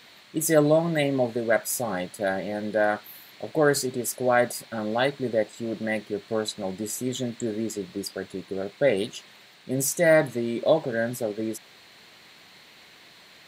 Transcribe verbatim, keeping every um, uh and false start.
It's a long name of the website, uh, and uh, of course it is quite unlikely that you would make your personal decision to visit this particular page. Instead, the occurrence of these